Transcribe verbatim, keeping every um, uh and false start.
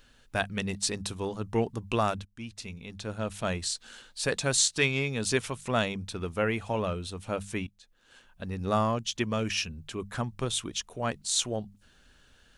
That minute's interval had brought the blood beating into her face, set her stinging as if aflame to the very hollows of her feet, and enlarged emotion to a compass which quite swamped.